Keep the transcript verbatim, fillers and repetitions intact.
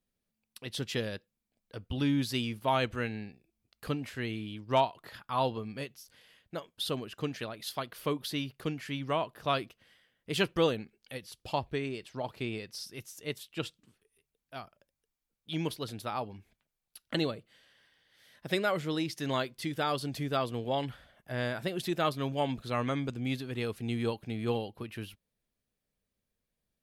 it's such a a bluesy, vibrant country rock album. It's not so much country, like it's like folksy country rock. Like it's just brilliant. It's poppy, it's rocky, it's it's it's just uh, you must listen to that album. Anyway, I think that was released in like two thousand, two thousand one. Uh, I think it was two thousand one because I remember the music video for New York, New York, which was